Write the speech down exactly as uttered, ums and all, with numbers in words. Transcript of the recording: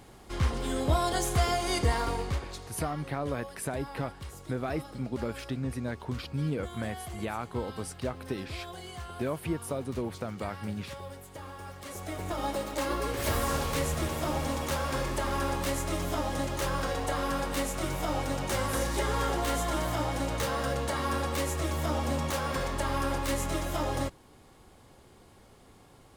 Sam Keller hat gesagt, man weiss beim Rudolf Stingel seiner Kunst nie, ob man jetzt der Jäger oder das Gejagte ist. Darf ich jetzt also hier auf diesem Berg meine Sp-